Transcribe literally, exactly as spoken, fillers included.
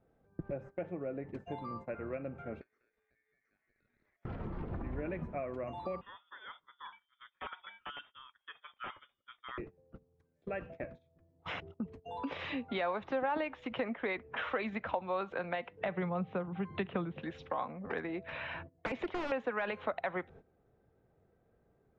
A special relic is hidden inside a random treasure. The relics are around four. Slight catch. Yeah, with the relics you can create crazy combos and make every monster ridiculously strong, really. Basically there is a relic for every